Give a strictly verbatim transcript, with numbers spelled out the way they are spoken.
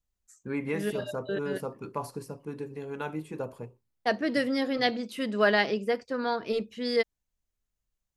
Oui, bien sûr, ça peut, ça peut, parce que ça peut devenir une habitude après. Ça peut devenir une habitude, voilà, exactement. Et puis,